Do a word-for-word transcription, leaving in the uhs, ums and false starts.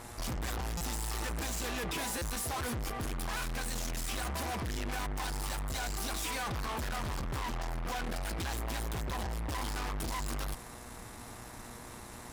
Le buzz, le buzz est sans le Casé, je suis fier de remplir, mais à pas de faire dire, dire, je suis un one, glace, pièce, tout le temps.